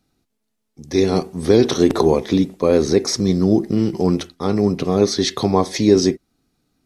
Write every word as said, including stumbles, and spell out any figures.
Der Weltrekord liegt bei sechs Minuten und einunddreißig Komma vier Sekunden.